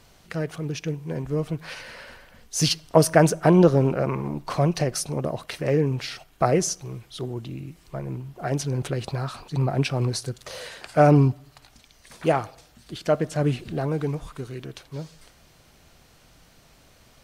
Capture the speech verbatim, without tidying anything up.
von bestimmten Entwürfen sich aus ganz anderen ähm, Kontexten oder auch Quellen speisten, so die man im Einzelnen vielleicht nach sich mal anschauen müsste. Ähm, ja, ich glaube, jetzt habe ich lange genug geredet, ne?